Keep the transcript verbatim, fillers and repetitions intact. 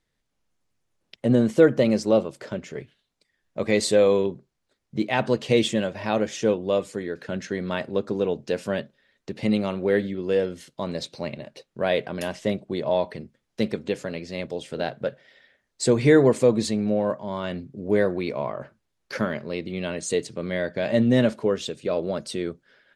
And then the third thing is love of country. Okay, so the application of how to show love for your country might look a little different depending on where you live on this planet, right? I mean, I think we all can think of different examples for that. But so here we're focusing more on where we are currently, the United States of America. And then, of course, if y'all want to,